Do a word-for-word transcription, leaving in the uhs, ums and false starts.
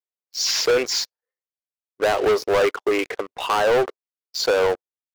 since that was likely compiled, so